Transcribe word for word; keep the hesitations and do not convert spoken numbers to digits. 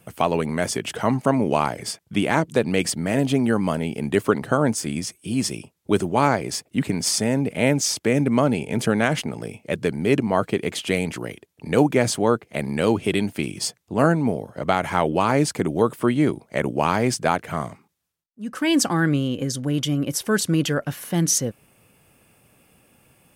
The following message comes from Wise, the app that makes managing your money in different currencies easy. With Wise, you can send and spend money internationally at the mid-market exchange rate. No guesswork and no hidden fees. Learn more about how Wise could work for you at wise dot com. Ukraine's army is waging its first major offensive.